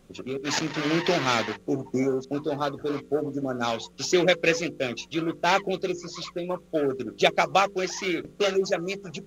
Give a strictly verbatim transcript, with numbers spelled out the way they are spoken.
Eu me sinto muito honrado por Deus, muito honrado pelo povo de Manaus, de ser o representante, de lutar contra esse sistema podre, de acabar com esse planejamento de